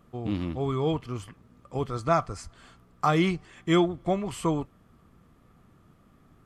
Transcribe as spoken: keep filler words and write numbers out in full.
ou, uhum. ou em outros, outras datas, aí eu, como sou